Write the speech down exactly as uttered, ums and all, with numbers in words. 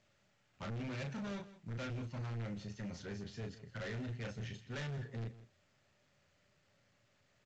Помимо этого, мы также устанавливаем систему связи в сельских районах и осуществляем их